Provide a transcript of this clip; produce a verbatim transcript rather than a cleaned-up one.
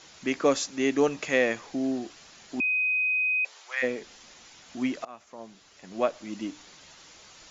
because they don't care who, who where we are from and what we did.